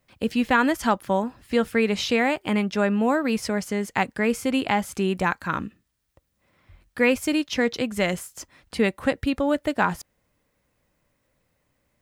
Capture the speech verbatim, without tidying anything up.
If you found this helpful, feel free to share it and enjoy more resources at grace city s d dot com. Grace City Church exists to equip people with the gospel